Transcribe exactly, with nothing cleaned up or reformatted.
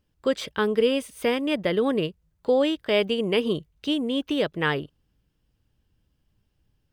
कुछ अंग्रेज़ सैन्य दलों ने कोई क़ैदी नहीं की नीति अपनाई।